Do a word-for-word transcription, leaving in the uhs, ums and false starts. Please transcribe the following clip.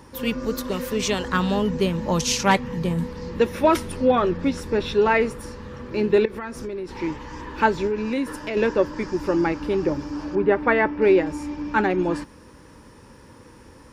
We put confusion among them or strike them. The first one, which specialized in deliverance ministry, has released a lot of people from my kingdom with their fire prayers, and I must